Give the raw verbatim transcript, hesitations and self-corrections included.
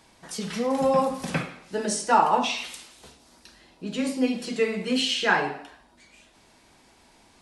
To draw the moustache, you just need to do this shape.